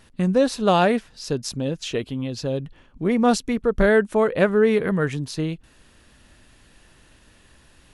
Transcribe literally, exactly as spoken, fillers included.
"In this life," said Smith, shaking his head, "we must be prepared for every emergency."